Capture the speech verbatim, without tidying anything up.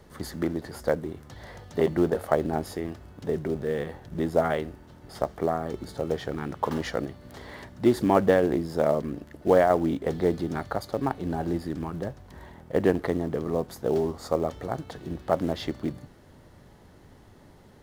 feasibility study, they do the financing, they do the design, supply, installation, and commissioning. This model is um, where we engage in a customer in a leasing model. Edon Kenya develops the whole solar plant in partnership with